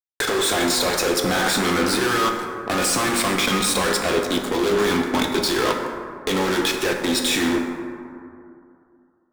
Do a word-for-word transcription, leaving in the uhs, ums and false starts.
Cosine starts at its maximum at zero, and the sine function starts at its equilibrium point at zero. In order to get these two